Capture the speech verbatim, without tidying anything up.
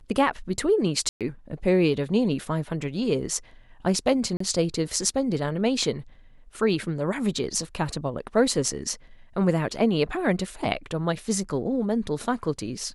The gap between these two, a period of nearly five hundred years, I spent in a state of suspended animation, free from the ravages of catabolic processes, and without any apparent effect on my physical or mental faculties.